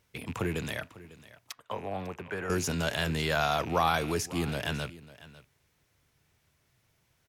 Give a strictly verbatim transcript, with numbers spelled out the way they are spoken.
and put it in there. Put it in there, along with the bitters and the and the uh, rye whiskey and the and the